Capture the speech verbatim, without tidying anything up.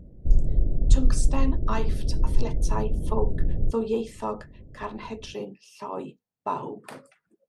Twngsten, aifft, athletau, ffwg, ddwyieithog, carnhedryn, lloi, bawb.